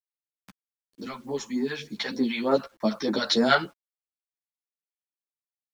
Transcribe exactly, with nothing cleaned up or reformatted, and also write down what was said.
Dropbox bidez fitxategi bat partekatzean...